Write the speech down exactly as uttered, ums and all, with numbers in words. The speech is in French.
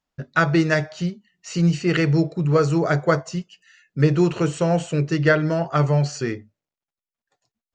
Abénaki signifierait beaucoup d'oiseaux aquatiques, mais d'autres sens sont également avancés.